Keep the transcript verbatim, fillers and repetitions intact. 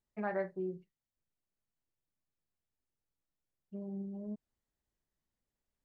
Maravilha. Hum.